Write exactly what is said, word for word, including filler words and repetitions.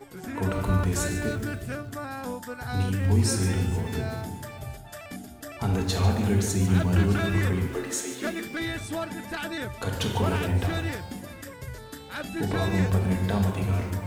கொடுக்கும் தேசத்தில் நீ போய் சேரும் போது அந்த ஜாதிகள் செய்யும் அறிவுரைகள் இப்படி செய்ய கற்றுக்கொள்ள வேண்டாம். பதினெட்டாம் அதிகாரம்